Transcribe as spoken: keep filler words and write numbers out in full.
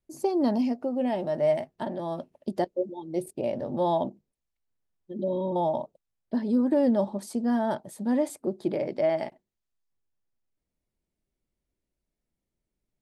せんななひゃくぐらいまで、あの、いたと思うんですけれども、あの、まあ夜の星が素晴らしく綺麗で、